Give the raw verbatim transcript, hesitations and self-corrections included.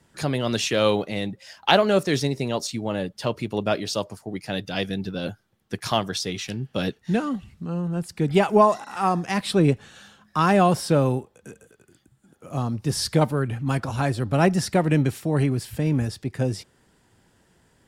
coming on the show. And I don't know if there's anything else you want to tell people about yourself before we kind of dive into the, the conversation, but no, no, that's good. Yeah. Well, um, actually I also um, discovered Michael Heiser, but I discovered him before he was famous because